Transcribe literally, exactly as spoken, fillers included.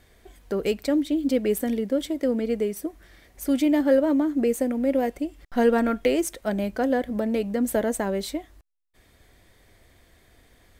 તો એક ચમચી જે બેસન લીધો છે તે ઉમેરી દઈશું। સૂજીના હલવામાં બેસન ઉમેરવાથી હલવાનો ટેસ્ટ અને કલર બંને એકદમ સરસ આવે છે।